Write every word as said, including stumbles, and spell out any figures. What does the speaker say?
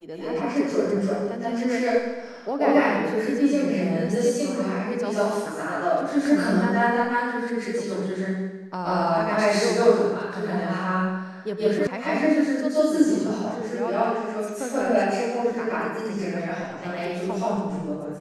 的它是可支持的，但就是我感觉就是毕竟人的性格还是比较复杂的，就是可能大家大家就是这种就是呃大概十六种吧，就感觉他也不是还是就是做自己就好，就是不要就是说测出来之后就是把自己整个人好像一句套路。